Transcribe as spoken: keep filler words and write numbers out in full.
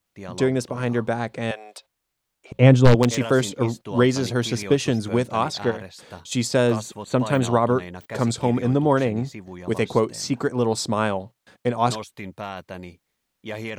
doing this behind her back. And Angela, when she first raises her suspicions with Oscar, she says sometimes Robert comes home in the morning with a, quote, secret little smile. And Oscar